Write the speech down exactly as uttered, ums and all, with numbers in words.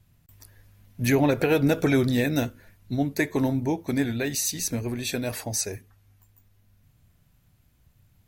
Durant la période napoléonienne, Montecolombo connaît le laïcisme révolutionnaire français.